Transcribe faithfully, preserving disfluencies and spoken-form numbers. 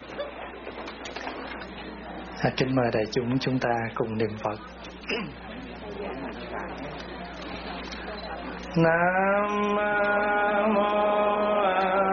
À, kính mời đại chúng chúng ta cùng niệm Phật. Nam